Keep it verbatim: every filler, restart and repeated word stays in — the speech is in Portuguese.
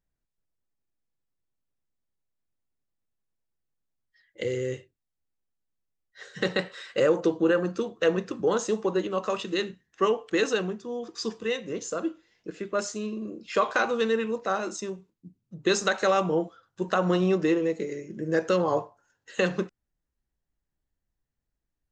É, é o Topura é muito, é muito bom, assim, o poder de nocaute dele pro peso é muito surpreendente, sabe? Eu fico, assim, chocado vendo ele lutar, assim, o o peso daquela mão, pro tamanho dele, né? Que ele não é tão alto.